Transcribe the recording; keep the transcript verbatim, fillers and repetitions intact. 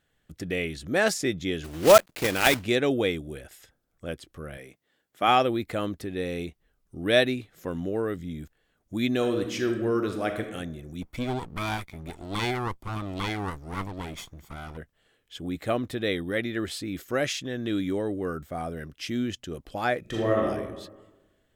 Today's message is, what can I get away with? Let's pray. Father, we come today ready for more of you. We know that your word is like an onion. We peel it back and get layer upon layer of revelation, Father. So we come today ready to receive fresh and anew your word, Father, and choose to apply it to our lives.